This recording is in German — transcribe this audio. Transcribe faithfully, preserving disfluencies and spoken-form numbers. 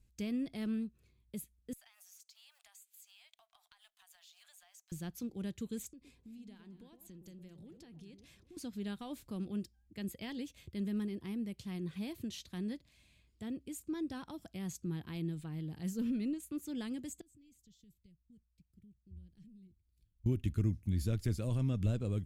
Denn ähm, es ist ein System, das zählt, ob auch alle Passagiere, sei es Besatzung oder Touristen, wieder an Bord sind. Denn wer runtergeht, muss auch wieder raufkommen. Und ganz ehrlich, denn wenn man in einem der kleinen Häfen strandet, dann ist man da auch erstmal eine Weile. Also mindestens so lange, bis das nächste Schiff der Hurtigruten dort anlegt. Hurtigruten, ich sag's jetzt auch einmal, bleib aber